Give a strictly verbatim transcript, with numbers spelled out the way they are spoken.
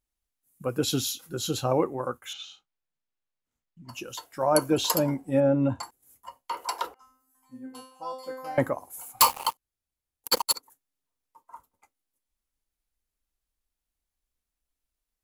but this is this is how it works. You just drive this thing in, and it will pop the crank off.